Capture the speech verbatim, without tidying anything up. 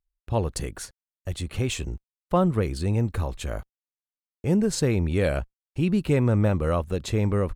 politics, education, fundraising, and culture. In the same year, he became a member of the Chamber of